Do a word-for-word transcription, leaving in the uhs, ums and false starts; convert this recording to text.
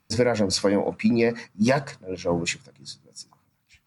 wyrażam swoją opinię, jak należałoby się w takiej sytuacji zachować.